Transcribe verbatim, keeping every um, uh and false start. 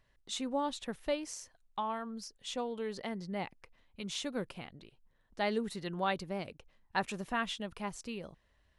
She washed her face, arms, shoulders, and neck in sugar candy, diluted in white of egg, after the fashion of Castile.